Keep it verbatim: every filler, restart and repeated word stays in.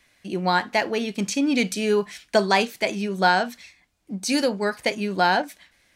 you want. That way you continue to do the life that you love, do the work that you love,